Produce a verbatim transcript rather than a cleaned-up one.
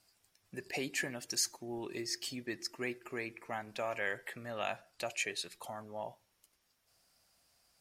The patron of the school is Cupid's great-great-granddaughter Camilla, Duchess of Cornwall.